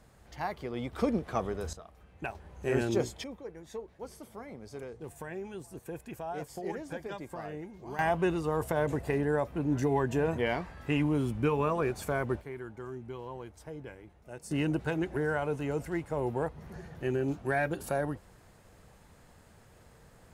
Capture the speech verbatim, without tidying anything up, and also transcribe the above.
spectacular. You couldn't cover this up. No. It was just too good. So what's the frame? Is it a... The frame is the fifty-five Ford pickup frame. Wow. Rabbit is our fabricator up in Georgia. Yeah. He was Bill Elliott's fabricator during Bill Elliott's heyday. That's the independent rear out of the oh three Cobra. And then Rabbit fabric